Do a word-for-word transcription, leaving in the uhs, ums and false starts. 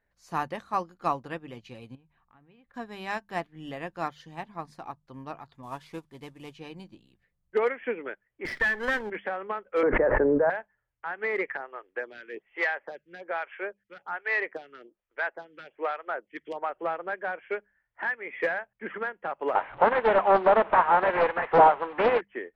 sadə xalqı qaldıra biləcəyini, Amerika və ya qərblilərə qarşı hər hansı addımlar atmağa şövq edə biləcəyini deyib. Görürsünüzmü? İstənilən müsəlman ölkəsində Amerikanın deməli siyasətinə qarşı və Amerikanın vətəndaşlarına, diplomatlarına qarşı həmişə düşmən tapılar. Ona görə onlara bəhanə vermək lazım deyil ki,